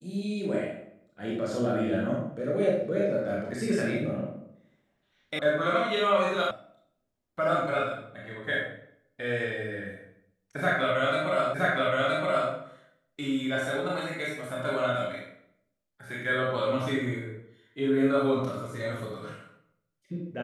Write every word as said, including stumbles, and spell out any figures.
Y bueno, ahí pasó la vida, ¿no? Pero voy a, voy a tratar, porque sigue saliendo, ¿no? El problema que lleva es la... Perdón, espérate, me equivoqué. Eh... Exacto, la primera temporada. Exacto, la primera temporada. Y la segunda me dicen que es bastante buena también. Así que lo podemos ir, ir viendo juntos así en el futuro.